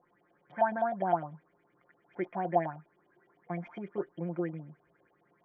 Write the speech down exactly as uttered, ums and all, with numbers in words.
Salmon brown, frittata, and seafood linguine.